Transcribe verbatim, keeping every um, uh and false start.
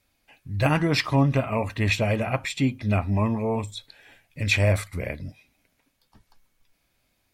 Dadurch konnte auch der steile Abstieg nach Montrose entschärft werden.